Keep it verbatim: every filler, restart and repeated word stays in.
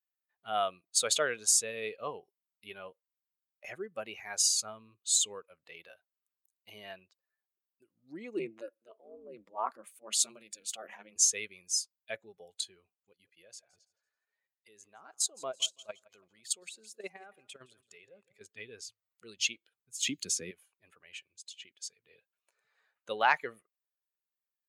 Um, so I started to say, oh, you know, everybody has some sort of data. And really, the, the only blocker for somebody to start having savings equitable to what U P S has is not so much like the resources they have in terms of data, because data is really cheap. It's cheap to save information. It's cheap to save data. The lack of